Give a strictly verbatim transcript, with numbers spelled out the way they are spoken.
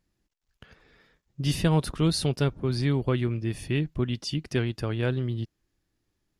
Différentes clauses sont imposées au royaume des fées, politiques, territoriales, militaires.